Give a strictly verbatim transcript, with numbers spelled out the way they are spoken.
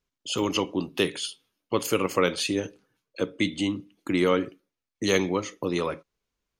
Segons el context, pot fer referència a pidgin, crioll, llengües o dialectes.